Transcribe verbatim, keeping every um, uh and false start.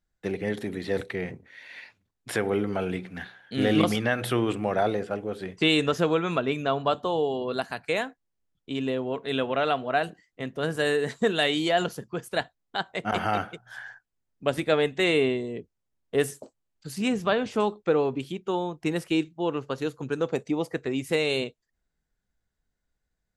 inteligencia artificial que se vuelve maligna. Le Mm, No, s- eliminan sus morales, algo así. sí, no se vuelve maligna. Un vato la hackea y le, bor- y le borra la moral. Entonces eh, la I A lo secuestra. Ajá. Básicamente es, pues sí, es BioShock, pero viejito, tienes que ir por los pasillos cumpliendo objetivos que te dice